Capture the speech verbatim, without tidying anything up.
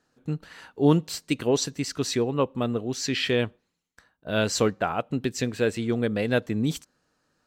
Und die große Diskussion, ob man russische äh, Soldaten bzw. junge Männer, die nicht